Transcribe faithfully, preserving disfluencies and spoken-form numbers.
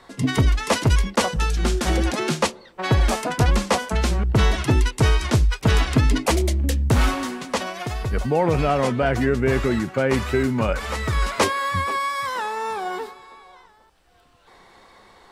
If Moreland's not on the back of your vehicle, you paid too much.